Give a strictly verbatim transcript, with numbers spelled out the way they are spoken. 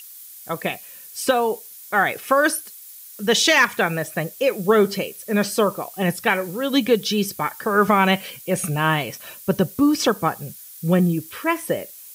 Okay. So, all right. First, the shaft on this thing, it rotates in a circle and it's got a really good G-spot curve on it. It's nice. But the booster button, when you press it,